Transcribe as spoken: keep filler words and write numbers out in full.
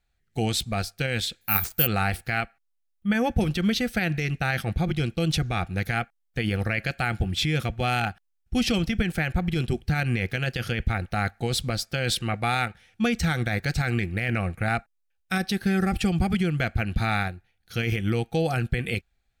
Ghostbusters Afterlife ครับแม้ว่าผมจะไม่ใช่แฟนเดนตายของภาพยนตร์ต้นฉบับนะครับแต่อย่างไรก็ตามผมเชื่อครับว่าผู้ชมที่เป็นแฟนภาพยนตร์ทุกท่านเนี่ยก็น่าจะเคยผ่านตา Ghostbusters มาบ้างไม่ทางใดก็ทางหนึ่งแน่นอนครับอาจจะเคยรับชมภาพยนตร์แบบผ่านๆเคยเห็นโลโก้อันเป็นเอก